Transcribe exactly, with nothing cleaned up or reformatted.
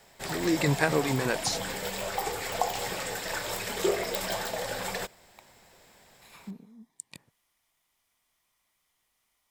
League in penalty minutes.